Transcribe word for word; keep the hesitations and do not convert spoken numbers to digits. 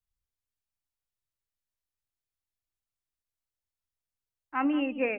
আমি এই যে